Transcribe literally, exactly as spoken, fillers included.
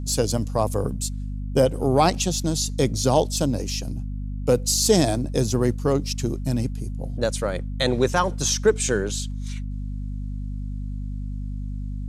says in Proverbs that righteousness exalts a nation, but sin is a reproach to any people. That's right. And without the Scriptures,